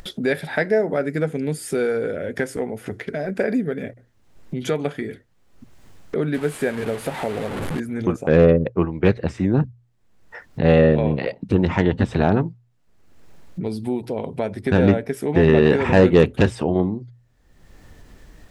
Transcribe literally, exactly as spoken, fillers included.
دي اخر حاجه، وبعد كده في النص آه، كاس امم افريقيا يعني تقريبا يعني. ان شاء الله خير. قول لي بس يعني لو صح ولا غلط، باذن الله أول- صح. آه، اولمبياد اثينا. اه آه، تاني حاجه كاس العالم. مظبوط. اه بعد كده تالت كاس امم، بعد آه، كده دوري حاجه ابطال. كاس امم.